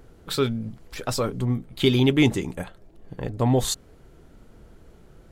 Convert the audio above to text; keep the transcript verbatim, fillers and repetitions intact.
Så, alltså, de, Chiellini blir inte yngre. De måste